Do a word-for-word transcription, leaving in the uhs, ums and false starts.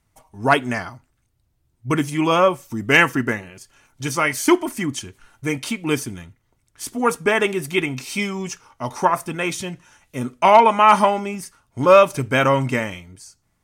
right now. But if you love free band, free bands, just like Super Future, then keep listening. Sports betting is getting huge across the nation, and all of my homies love to bet on games.